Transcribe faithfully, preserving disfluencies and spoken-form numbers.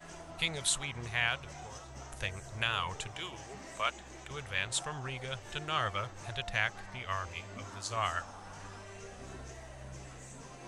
King of Sweden had, of course, nothing now to do but to advance from Riga to Narva and attack the army of the Tsar.